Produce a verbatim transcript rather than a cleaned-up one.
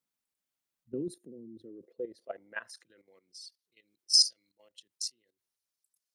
Those forms are replaced by masculine ones in Samogitian.